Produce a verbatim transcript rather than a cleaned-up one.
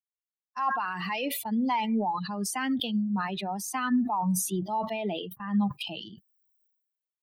阿爸喺粉嶺皇后山徑買咗三磅士多啤梨返屋企。